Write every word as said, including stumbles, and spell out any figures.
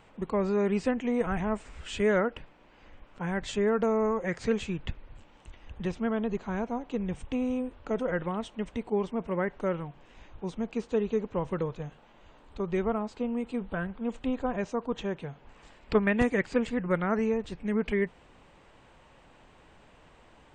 because uh, recently I have shared I had shared a Excel sheet जिसमें मैंने दिखाया था कि निफ्टी का जो एडवांस्ड निफ्टी कोर्स मैं प्रोवाइड कर रहा हूँ उसमें किस तरीके के प्रॉफिट होते हैं। तो देवर आस्किंग में कि बैंक निफ्टी का ऐसा कुछ है क्या, तो मैंने एक एक्सेल शीट बना दी है जितने भी ट्रेड